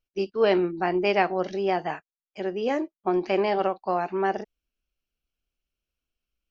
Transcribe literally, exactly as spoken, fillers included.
dituen bandera gorria da, erdian Montenegroko armarria.